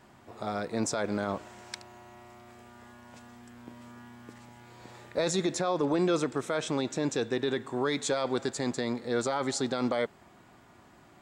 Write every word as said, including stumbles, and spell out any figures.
uh, inside and out. As you could tell, the windows are professionally tinted. They did a great job with the tinting. It was obviously done by